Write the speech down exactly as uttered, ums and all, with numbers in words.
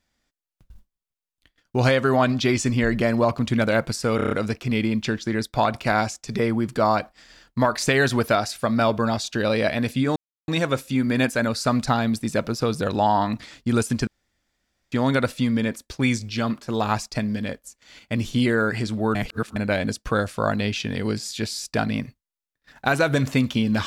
Well, hey everyone, Jason here again. Welcome to another episode of the Canadian Church Leaders Podcast. Today we've got Mark Sayers with us from Melbourne, Australia. And if you only have a few minutes, I know sometimes these episodes, they're long. You listen to, if you only got a few minutes, please jump to the last ten minutes and hear his word for Canada and his prayer for our nation. It was just stunning. As I've been thinking, the